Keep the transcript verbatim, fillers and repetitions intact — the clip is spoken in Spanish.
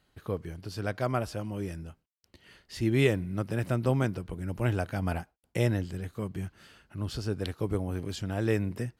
telescopio. Entonces la cámara se va moviendo. Si bien no tenés tanto aumento porque no pones la cámara en el telescopio, no usas el telescopio como si fuese una lente,